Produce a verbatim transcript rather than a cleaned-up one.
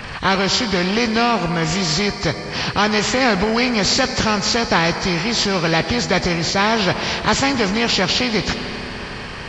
a reçu de l'énorme visite. En effet, un Boeing sept trente-sept a atterri sur la piste d'atterrissage afin de venir chercher les